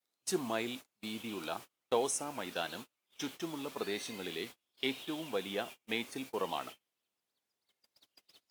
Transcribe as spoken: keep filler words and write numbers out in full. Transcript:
അഞ്ച് മൈൽ വീതിയുള്ള ടോസ മൈതാനം ചുറ്റുമുള്ള പ്രദേശങ്ങളിലെ ഏറ്റവും വലിയ മേച്ചിൽപ്പുറമാണ്.